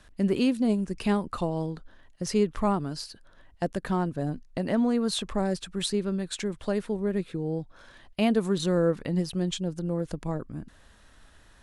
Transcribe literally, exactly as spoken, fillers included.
In the evening the Count called, as he had promised, at the convent, and Emily was surprised to perceive a mixture of playful ridicule and of reserve in his mention of the north apartment.